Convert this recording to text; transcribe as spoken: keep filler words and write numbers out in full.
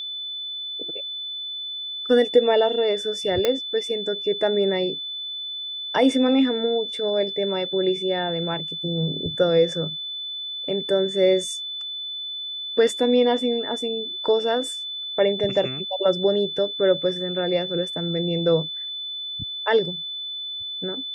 Con el tema de las redes sociales, pues siento que también hay, ahí se maneja mucho el tema de publicidad, de marketing y todo eso. Entonces, pues también hacen, hacen cosas para intentar Ujú. pintarlas bonito, pero pues en realidad solo están vendiendo algo, ¿no?